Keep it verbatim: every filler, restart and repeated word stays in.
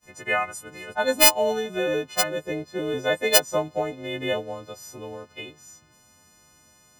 And to be honest with you, that is not only the kind of thing too, is I think at some point maybe I want a slower pace.